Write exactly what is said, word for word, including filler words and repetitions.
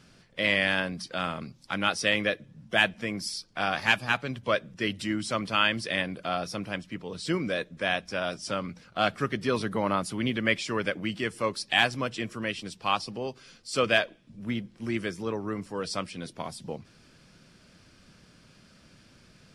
And um, I'm not saying that bad things uh, have happened, but they do sometimes, and uh, sometimes people assume that that uh, some uh, crooked deals are going on. So we need to make sure that we give folks as much information as possible so that we leave as little room for assumption as possible.